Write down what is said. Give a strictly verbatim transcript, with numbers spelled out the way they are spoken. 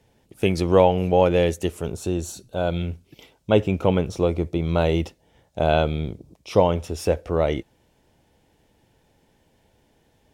things are wrong, why there's differences, um, making comments like have been made, um, trying to separate.